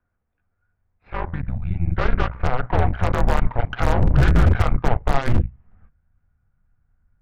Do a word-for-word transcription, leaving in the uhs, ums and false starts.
ชาวบิดูอินได้รักษากองคาราวานของเขาและเดินทางต่อไป